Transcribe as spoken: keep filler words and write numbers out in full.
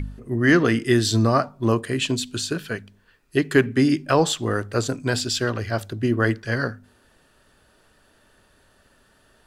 really is not location specific. It could be elsewhere. It doesn't necessarily have to be right there.